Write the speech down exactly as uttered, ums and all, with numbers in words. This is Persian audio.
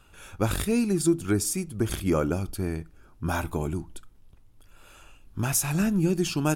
و خیلی زود رسید به خیالات مرگ‌آلود. مثلا یادش اومد